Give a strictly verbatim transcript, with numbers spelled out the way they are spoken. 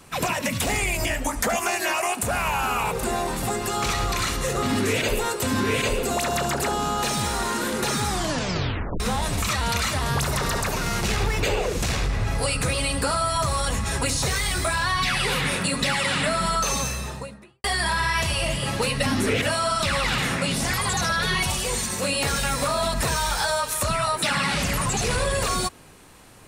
By the king, and we're coming out on top. Go for gold. Ready for gold. Go, go. One stop, stop, stop, stop. Here we go. We green and gold. We shine bright. You better know. We be the light. We bout to blow. We shine a light. We on a roll. Call up four oh five. You.